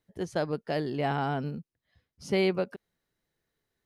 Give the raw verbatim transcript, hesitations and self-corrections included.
सब कल्याण सेवक